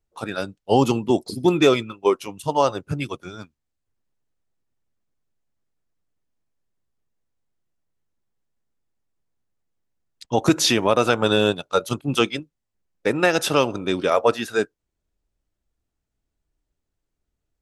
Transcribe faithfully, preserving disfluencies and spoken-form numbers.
거리 난 어느 정도 구분되어 있는 걸 좀 선호하는 편이거든. 어, 그치. 말하자면은 약간 전통적인 옛날처럼 근데 우리 아버지 세대